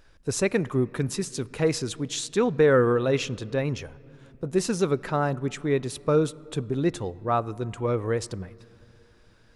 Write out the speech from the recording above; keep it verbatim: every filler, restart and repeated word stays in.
The second group consists of cases which still bear a relation to danger, but this is of a kind which we are disposed to belittle rather than to overestimate.